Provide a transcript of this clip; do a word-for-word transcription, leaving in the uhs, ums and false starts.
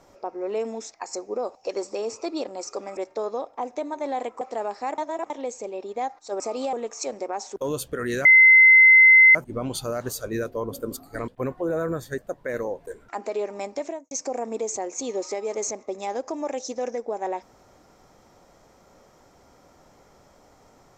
Pablo Lemus aseguró que desde este viernes comenzó todo al tema de la recolección, trabajar para darle celeridad sobre la colección de basura. Todo es prioridad y vamos a darle salida a todos los temas que quieran. Pues no podría dar una fecha, pero... Anteriormente, Francisco Ramírez Salcido se había desempeñado como regidor de Guadalajara.